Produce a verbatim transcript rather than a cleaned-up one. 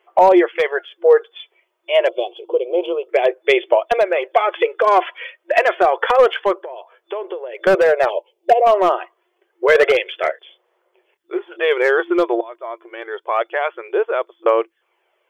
all your favorite sports and events, including Major League Baseball, M M A, boxing, golf, the N F L, college football. Don't delay. Go there now. Bet online, where the game starts. This is David Harrison of the Locked On Commanders podcast, and this episode